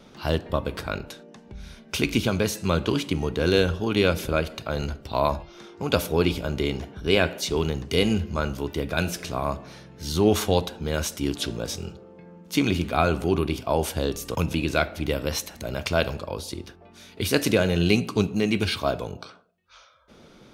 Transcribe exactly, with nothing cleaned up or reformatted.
haltbar bekannt. Klick dich am besten mal durch die Modelle, hol dir vielleicht ein paar und erfreu dich an den Reaktionen, denn man wird dir ganz klar sofort mehr Stil zumessen. Ziemlich egal, wo du dich aufhältst und wie gesagt, wie der Rest deiner Kleidung aussieht. Ich setze dir einen Link unten in die Beschreibung.